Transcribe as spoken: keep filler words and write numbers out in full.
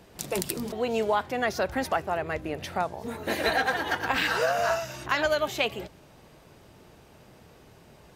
Thank you. When you walked in, I saw the principal. I thought I might be in trouble. I'm a little shaky.